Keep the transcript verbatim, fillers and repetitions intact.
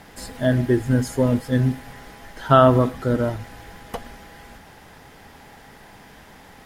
and business firms in Thavakkara.